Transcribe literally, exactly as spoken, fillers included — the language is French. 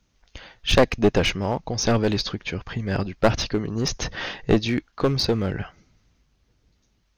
Chaque détachement conservait les structures primaires du Parti communiste et du Komsomol.